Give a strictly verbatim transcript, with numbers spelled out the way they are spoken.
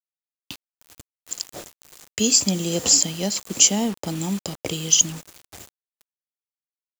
песня лепса я скучаю по нам по прежним